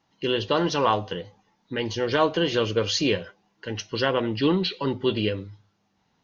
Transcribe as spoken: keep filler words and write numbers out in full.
i les dones a l'altre, menys nosaltres i els Garcia, que ens posàvem junts on podíem.